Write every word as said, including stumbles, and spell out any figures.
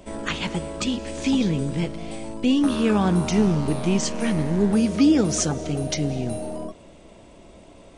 I have a deep feeling that being here on Dune with these Fremen will reveal something to you.